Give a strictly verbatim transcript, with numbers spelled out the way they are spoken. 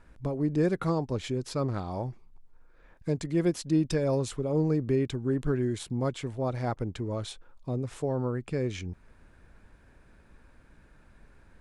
but we did accomplish it somehow, and to give its details would only be to reproduce much of what happened to us on the former occasion.